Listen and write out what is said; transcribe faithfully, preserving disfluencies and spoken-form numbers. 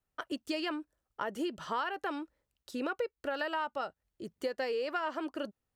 इत्ययम् अधिभारतं किमपि प्रललाप इत्यत एव अहं क्रुद्धः।